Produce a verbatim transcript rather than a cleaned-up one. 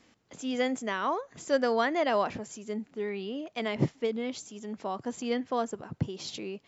seasons now. So the one that I watched was season three and I finished season four cause season four is about pastry